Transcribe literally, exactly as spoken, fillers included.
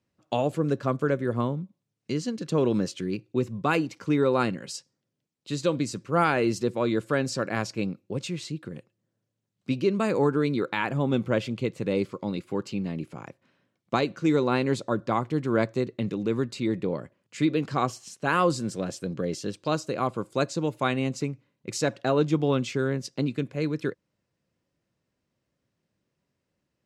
all from the comfort of your home, isn't a total mystery with Byte clear aligners. Just don't be surprised if all your friends start asking, what's your secret? Begin by ordering your at-home impression kit today for only fourteen ninety-five dollars. Byte clear aligners are doctor-directed and delivered to your door. Treatment costs thousands less than braces, plus they offer flexible financing, accept eligible insurance, and you can pay with your